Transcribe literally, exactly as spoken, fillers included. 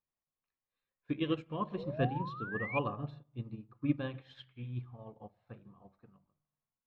Für ihre sportlichen Verdienste wurde Holland in die Quebec Ski Hall of Fame aufgenommen.